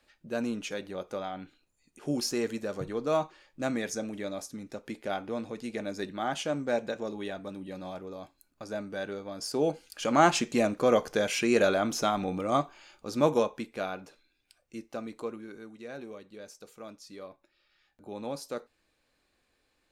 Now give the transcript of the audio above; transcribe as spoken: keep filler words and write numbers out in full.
de nincs egyáltalán húsz év ide vagy oda, nem érzem ugyanazt, mint a Picardon, hogy igen, ez egy más ember, de valójában ugyanarról a, az emberről van szó. És a másik ilyen karakter sérelem számomra, az maga a Picard. Itt, amikor ő, ő ugye előadja ezt a francia gonoszt,